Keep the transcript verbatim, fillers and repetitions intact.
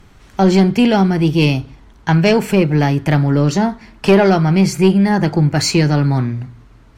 El gentilhome digué, amb veu feble i tremolosa, que era l'home més digne de compassió del món.